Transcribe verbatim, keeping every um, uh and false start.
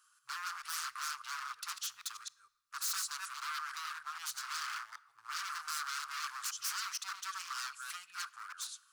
Raised into the air, feet upwards.